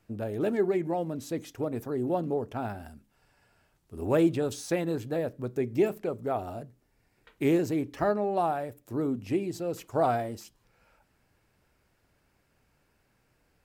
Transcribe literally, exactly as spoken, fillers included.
day. Let me read Romans six twenty-three one more time. For the wage of sin is death, but the gift of God is eternal life through Jesus Christ